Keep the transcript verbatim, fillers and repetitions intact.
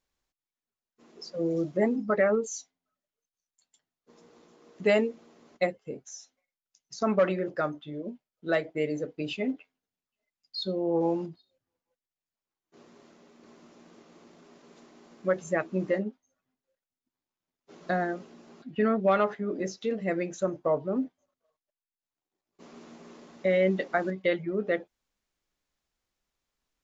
So then what else? Then ethics. Somebody will come to you, like there is a patient. So what is happening then? Uh, you know, one of you is still having some problem, and I will tell you that